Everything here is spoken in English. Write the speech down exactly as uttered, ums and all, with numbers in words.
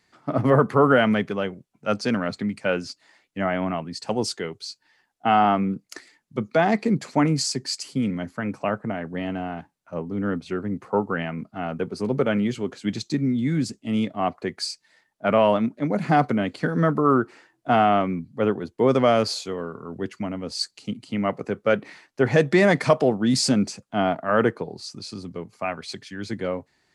of our program might be like, that's interesting because, you know, I own all these telescopes. Um, but back in twenty sixteen, my friend Clark and I ran a, a lunar observing program uh, that was a little bit unusual because we just didn't use any optics at all. And, and what happened, I can't remember um, whether it was both of us or, or which one of us came, came up with it, but there had been a couple recent uh, articles. This is about five or six years ago,